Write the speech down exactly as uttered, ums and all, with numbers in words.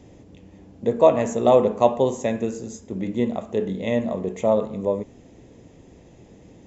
The court has allowed the couple's sentences to begin after the end of the trial involving